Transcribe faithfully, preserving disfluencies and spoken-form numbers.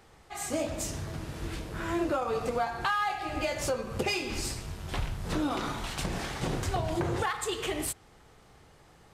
That's it. I'm going to where I can get some peace. Oh, ratty cons-